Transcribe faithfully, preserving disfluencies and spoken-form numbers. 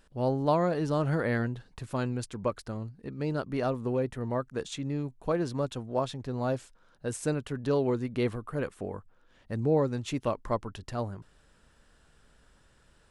While Laura is on her errand to find Mister Buckstone, it may not be out of the way to remark that she knew quite as much of Washington life as Senator Dilworthy gave her credit for, and more than she thought proper to tell him.